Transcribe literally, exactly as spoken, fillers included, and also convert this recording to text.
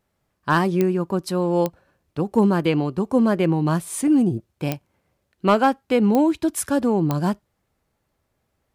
ああいう横丁をどこまでもどこまでもまっすぐに行って、曲がってもう一つ角を曲がって、